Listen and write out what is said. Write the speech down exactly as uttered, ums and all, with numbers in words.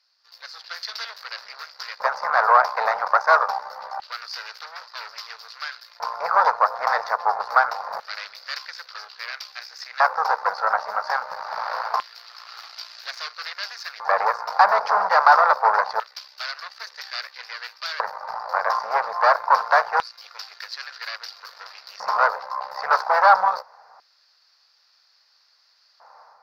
La suspensión del operativo en Culiacán, Sinaloa, el año pasado, cuando se detuvo a Ovidio Guzmán, hijo de Joaquín El Chapo Guzmán, para evitar que se produjeran asesinatos de personas inocentes. Las autoridades sanitarias han hecho un llamado a la población para no festejar el Día del Padre, para así evitar contagios y complicaciones graves por COVID diecinueve. Si nos cuidamos,